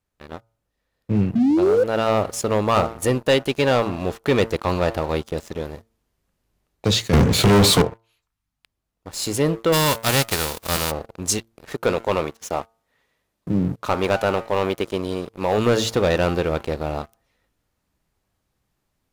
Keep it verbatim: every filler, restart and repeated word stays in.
やな。うん。なんなら、そのまあ、全体的なも含めて考えた方がいい気がするよね。確かに、それはそう。まあ、自然と、あれやけど、あの、じ、服の好みとさ、うん、髪型の好み的に、まあ、同じ人が選んでるわけやから、